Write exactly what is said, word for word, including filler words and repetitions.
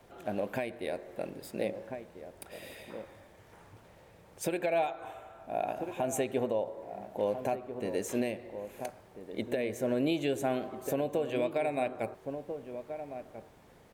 あの書いてあったんですね。それから半世紀ほどこう経ってですね、一体そのにじゅうさん、その当時分からなかった